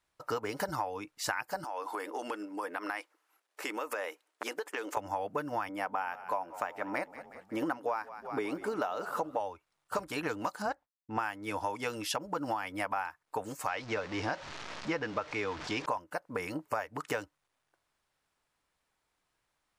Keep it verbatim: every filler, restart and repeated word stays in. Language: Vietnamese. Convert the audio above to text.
Cửa biển Khánh Hội, xã Khánh Hội, huyện U Minh mười năm nay. Khi mới về, diện tích rừng phòng hộ bên ngoài nhà bà còn vài trăm mét. Những năm qua, biển cứ lỡ không bồi, không chỉ rừng mất hết, mà nhiều hộ dân sống bên ngoài nhà bà cũng phải dời đi hết. Gia đình bà Kiều chỉ còn cách biển vài bước chân.